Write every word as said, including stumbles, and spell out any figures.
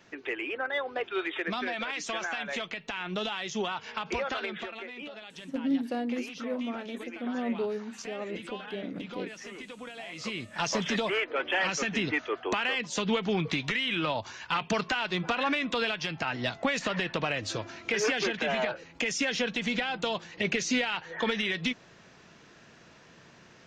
Il Delì non è un metodo di selezione. Vabbè, maestro, la sta infiocchettando, dai, su, ha, ha portato in Parlamento della Gentaglia. Vigori ha sentito pure lei, sì, ha sentito, sentito, certo, ha sentito. sentito Parenzo, due punti, Grillo ha portato in Parlamento della Gentaglia, questo ha detto Parenzo, che sia, certifica che sia certificato e che sia, come dire, di